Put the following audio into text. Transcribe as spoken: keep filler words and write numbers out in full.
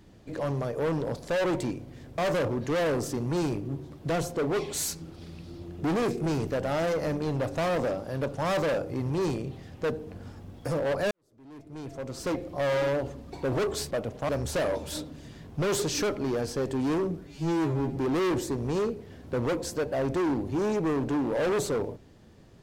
On my own authority, other who dwells in me does the works. Believe me that I am in the Father, and the Father in me, that or else believe me for the sake of the works by the Father themselves. Most assuredly I say to you, he who believes in me, the works that I do, he will do also.